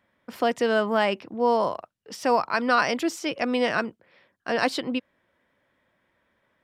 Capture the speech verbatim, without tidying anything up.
reflective of like, well, so I'm not interested. I mean, I'm, I I shouldn't be